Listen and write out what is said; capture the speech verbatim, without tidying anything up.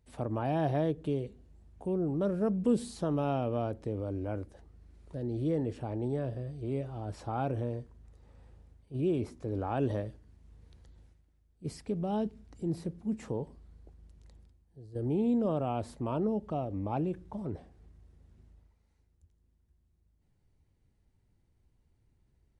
फरमाया है कि कुल मन रब्बुस समावाति वल अर्द, यानी ये निशानियाँ हैं, ये आसार हैं, ये इस्तदलाल है। इसके बाद इनसे पूछो ज़मीन और आसमानों का मालिक कौन है।